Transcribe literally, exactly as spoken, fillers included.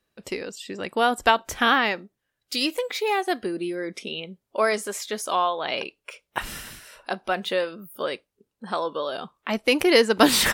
too. She's like, well, it's about time. Do you think she has a booty routine? Or is this just all, like, a bunch of, like, hullabaloo? I think it is a bunch of